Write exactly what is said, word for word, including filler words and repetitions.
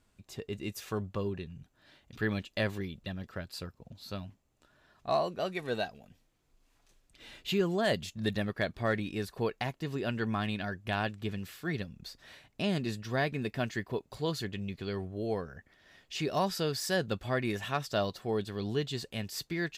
to, it, it's foreboding in pretty much every Democrat circle. So I'll I'll give her that one. She alleged the Democrat Party is, quote, actively undermining our God-given freedoms and is dragging the country, quote, closer to nuclear war. She also said the party is hostile towards religious and spiritual